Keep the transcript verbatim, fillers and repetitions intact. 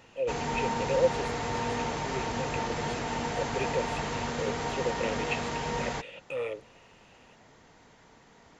Ale tím, že federace si nějaké pomocí aplikací, třeba právě českých, a